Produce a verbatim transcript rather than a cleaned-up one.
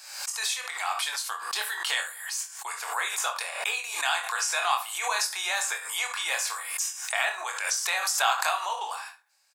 The shipping options from different carriers, with rates up to eighty-nine percent off U S P S and U P S rates, and with the Stamps dot com mobile app.